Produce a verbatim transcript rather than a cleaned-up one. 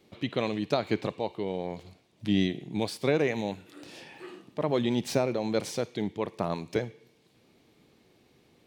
piccola novità che tra poco vi mostreremo, però voglio iniziare da un versetto importante